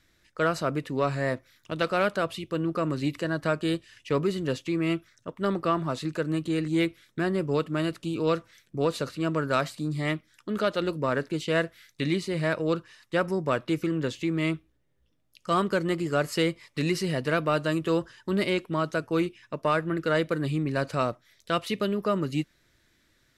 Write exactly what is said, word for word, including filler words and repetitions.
कड़ा साबित हुआ है। अदाकारा तापसी पन्नू का मज़ीद कहना था कि शोबिज़ इंडस्ट्री में अपना मुकाम हासिल करने के लिए मैंने बहुत मेहनत की और बहुत सख्तियाँ बर्दाश्त की हैं। उनका ताल्लुक़ भारत के शहर दिल्ली से है और जब वो भारतीय फिल्म इंडस्ट्री में काम करने की गर्ज से दिल्ली से हैदराबाद आई तो उन्हें एक माह तक कोई अपार्टमेंट किराए पर नहीं मिला था। तापसी पन्नू का मज़ीद